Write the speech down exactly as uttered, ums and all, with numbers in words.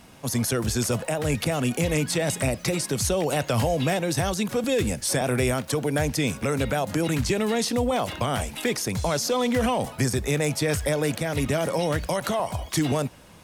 Housing services of L A County N H S at Taste of Soul at the Home Manners Housing Pavilion, Saturday, October nineteenth. Learn about building generational wealth, buying, fixing, or selling your home. Visit N H S L A county dot org or call two one